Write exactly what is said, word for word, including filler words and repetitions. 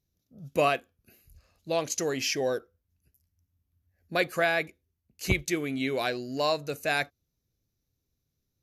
But long story short, Mike Cragg, keep doing you. I love the fact